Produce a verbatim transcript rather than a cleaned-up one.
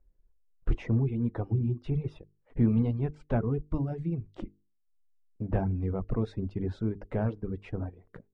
Почему я никому не интересен, и у меня нет второй половинки? Данный вопрос интересует каждого человека.